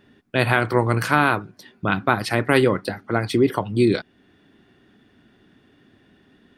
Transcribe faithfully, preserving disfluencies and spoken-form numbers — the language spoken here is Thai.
ในทางตรงกันข้ามหมาป่าใช้ประโยชน์จากพลังชีวิตของเหยื่อ